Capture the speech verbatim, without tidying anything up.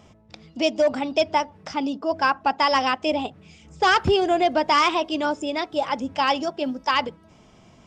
वे दो घंटे तक खनिकों का पता लगाते रहे। साथ ही उन्होंने बताया है कि नौसेना के अधिकारियों के मुताबिक